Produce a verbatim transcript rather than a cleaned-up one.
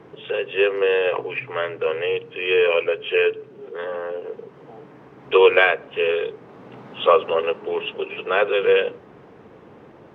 منسجم هوشمندانه توی حالا چه دولت که سازمان بورس وجود نداره